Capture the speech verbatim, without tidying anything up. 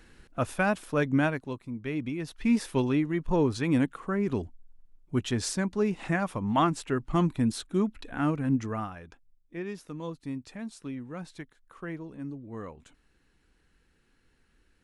A fat, phlegmatic-looking baby is peacefully reposing in a cradle, which is simply half a monster pumpkin scooped out and dried. It is the most intensely rustic cradle in the world.